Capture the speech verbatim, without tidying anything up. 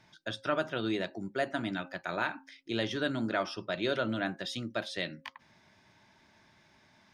Es troba traduïda completament al català i l'ajuda en un grau superior al noranta-cinc per cent.